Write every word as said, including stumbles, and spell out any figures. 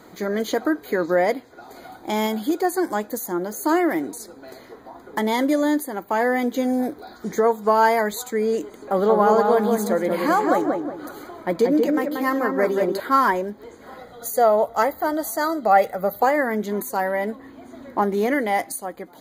German Shepherd purebred, and he doesn't like the sound of sirens. An ambulance and a fire engine drove by our street a little while ago, and he started howling. I didn't get my camera ready in time, so I found a sound bite of a fire engine siren on the internet so I could